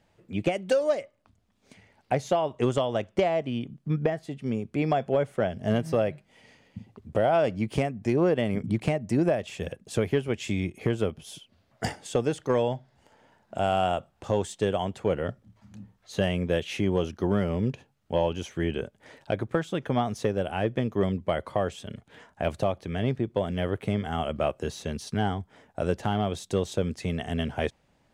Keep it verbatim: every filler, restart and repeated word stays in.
You can't do it. I saw it was all like, Daddy, message me, be my boyfriend. And it's like, bro, you can't do it any. You can't do that shit. So here's what she, here's a, so this girl uh, posted on Twitter saying that she was groomed. Well, I'll just read it. I could personally come out and say that I've been groomed by Carson. I have talked to many people and never came out about this since now. At the time, I was still seventeen and in high school.